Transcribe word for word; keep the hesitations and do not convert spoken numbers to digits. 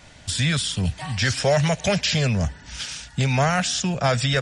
Isso de forma contínua. Em março havia